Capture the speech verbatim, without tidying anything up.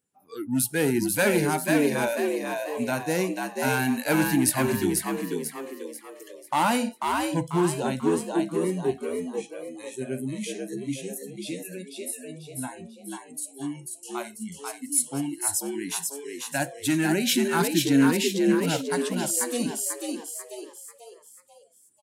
Rusbeh is very happy uh, on that day, and everything is hunky-dory. I, I proposed the idea of opening the the revolution that generates its own ideas, its own aspirations. That generation after generation will have actually space